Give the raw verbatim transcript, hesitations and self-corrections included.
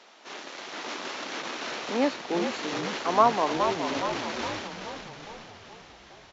Мне скучно, а мама, мама, мама.